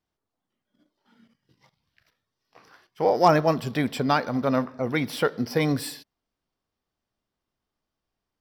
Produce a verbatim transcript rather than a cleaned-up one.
So what I want to do tonight, I'm going to read certain things